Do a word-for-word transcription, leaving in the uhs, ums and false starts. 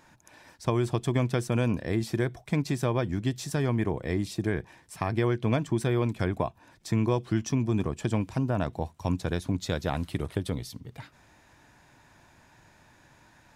서울 서초경찰서는 A씨를 폭행치사와 유기치사 혐의로 A씨를 사 개월 동안 조사해온 결과 증거 불충분으로 최종 판단하고 검찰에 송치하지 않기로 결정했습니다.